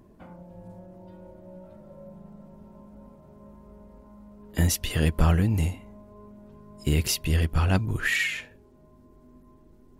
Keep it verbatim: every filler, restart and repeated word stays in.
Inspirez par le nez et expirez par la bouche.